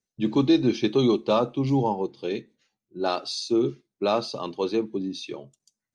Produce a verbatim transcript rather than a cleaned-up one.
Du côté de chez Toyota, toujours en retrait, la se place en troisième position.